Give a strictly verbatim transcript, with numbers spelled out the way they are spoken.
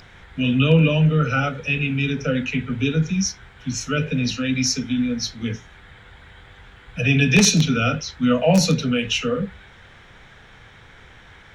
will no longer have any military capabilities to threaten Israeli civilians with. And in addition to that, we are also to make sure